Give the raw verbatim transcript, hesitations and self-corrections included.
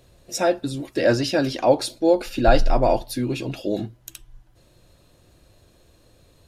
Zeit besuchte er sicherlich Augsburg, vielleicht aber auch Zürich und Rom.